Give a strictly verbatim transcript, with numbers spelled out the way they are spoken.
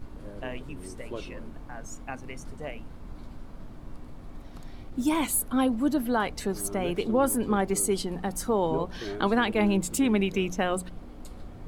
uh, youth station as as it is today? Yes, I would have liked to have stayed. It wasn't my decision at all. And without going into too many details,